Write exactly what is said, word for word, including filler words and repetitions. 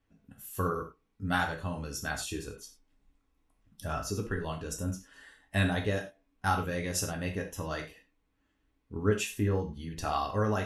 for Mavic home is Massachusetts. Uh, so it's a pretty long distance. And I get out of Vegas and I make it to like Richfield, Utah, or like